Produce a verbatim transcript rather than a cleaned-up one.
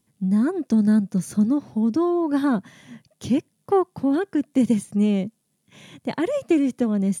なんとなんとその歩道が結構怖くってですね。で、歩いてる人はね、